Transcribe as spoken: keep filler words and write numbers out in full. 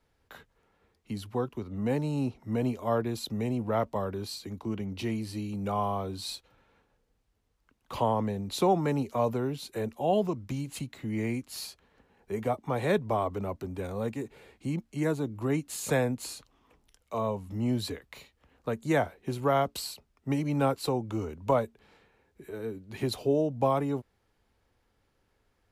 He's worked with many, many artists, many rap artists, including Jay-Z, Nas, Common, so many others. And all the beats he creates, they got my head bobbing up and down. Like it, he, he has a great sense of music. Like, yeah, his raps, maybe not so good, but uh, his whole body of